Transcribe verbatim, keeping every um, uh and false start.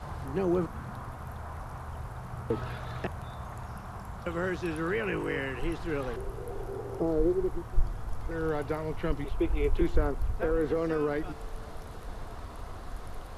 No, we've... of hers is really weird. He's thrilling. Uh, Sir uh, Donald Trump, he's speaking in Tucson, Arizona, right?